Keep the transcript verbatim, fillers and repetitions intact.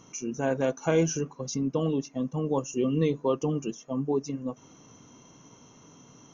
旨在在开始可信登录前通过使用内核终止全部进程的方法。